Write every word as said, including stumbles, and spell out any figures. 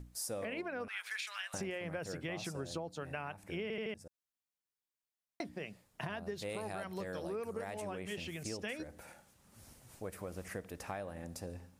So, and even though the official N C A A investigation results are not in, I think had this uh, program looked a little like bit more like Michigan State, trip, which was a trip to Thailand to